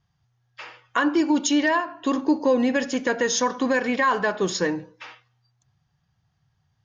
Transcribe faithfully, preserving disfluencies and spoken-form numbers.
Handik gutxira Turkuko unibertsitate sortu berrira aldatu zen.